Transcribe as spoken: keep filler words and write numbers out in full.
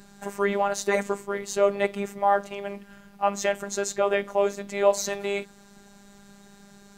For free, you want to stay for free. So Nikki from our team in um, San Francisco, they closed the deal. Cindy.